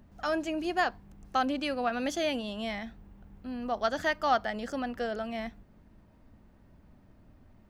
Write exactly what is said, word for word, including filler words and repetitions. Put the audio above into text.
เอาจริงพี่แบบตอนที่ดีลกันไว้มันไม่ใช่อย่างนี้ไงอืมบอกว่าจะแค่กอดแต่อันนี้คือมันเกินแล้วไง